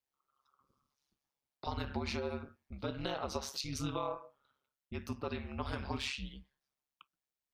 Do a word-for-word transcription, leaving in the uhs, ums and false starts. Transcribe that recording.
Pane Bože, ve dne a zastřízliva, je to tady mnohem horší.